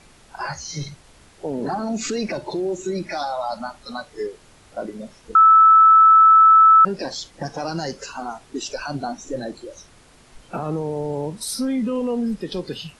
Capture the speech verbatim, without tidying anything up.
足、うん、軟水か硬水かはなんとなくありますけど、なんか引っかからないかなってしか判断してない気がする。あのー、水道の水ってちょっと引っ